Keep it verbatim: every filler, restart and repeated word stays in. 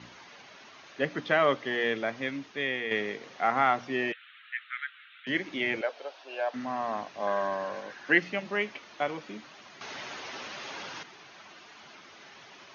Ya he escuchado que la gente, ajá, sí, empieza a reconstruir y el otro se llama ah, Prison Break, algo así.